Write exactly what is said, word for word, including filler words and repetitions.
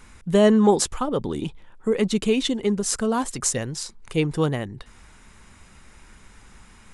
then most probably her education in the scholastic sense came to an end.